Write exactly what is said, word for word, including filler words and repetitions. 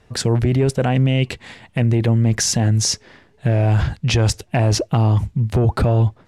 or videos that I make, and they don't make sense uh, just as a vocal